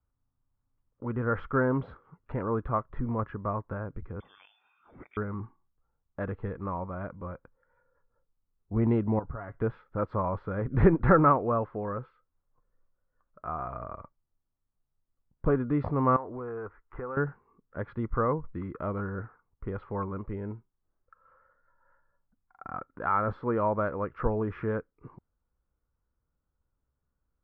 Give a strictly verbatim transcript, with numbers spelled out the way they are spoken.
we did our scrims. Can't really talk too much about that because scrim etiquette and all that, but we need more practice. That's all I'll say. Didn't turn out well for us. Uh, played a decent amount with Killer X D Pro, the other P S four Olympian. Uh, honestly, all that like trolley shit